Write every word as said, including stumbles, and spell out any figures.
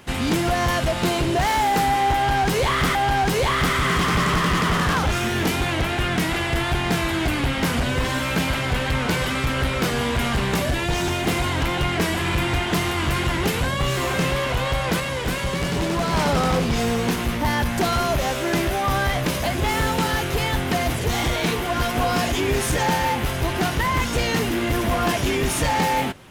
You have a big mouth, yeah, yeah. Whoa, you have told everyone, and now I can't face anyone. What you say will come back to you. What you say